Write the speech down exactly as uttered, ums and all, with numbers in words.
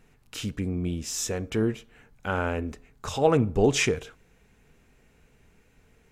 keeping me centered, and calling bullshit.